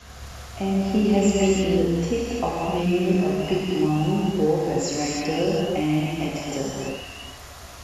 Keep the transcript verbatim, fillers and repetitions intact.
And he has been in the thick of playing a big one both as writer and editor.